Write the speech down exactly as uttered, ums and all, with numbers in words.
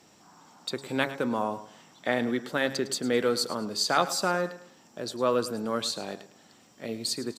to connect them all, and we planted tomatoes on the south side as well as the north side. And you can see the